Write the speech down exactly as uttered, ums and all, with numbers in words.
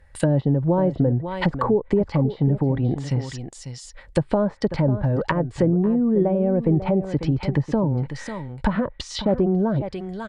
version of Wiseman has caught the attention of audiences. The faster tempo adds a new layer of intensity to the song, perhaps shedding light